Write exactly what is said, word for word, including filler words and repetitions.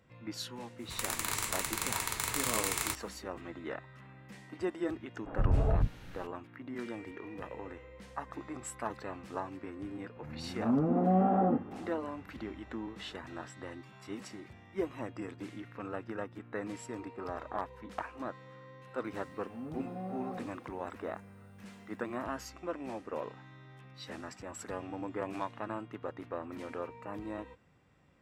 disuapi Syams Sadikah viral di sosial media. Kejadian itu terungkap dalam video yang diunggah oleh akun Instagram Lambe Nyinyir Official. Dalam video itu, Syahnas dan Cici yang hadir di event laki-laki tenis yang digelar Afi Ahmad terlihat berkumpul dengan keluarga. Di tengah asik berngobrol, Syahnas yang sedang memegang makanan tiba-tiba menyodorkannya